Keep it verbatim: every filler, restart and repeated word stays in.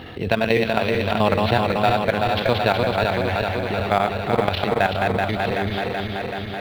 Ja tämmöinen yhtä normi, se on tosiaan ajatus, joka kuvasi sitä, että yksi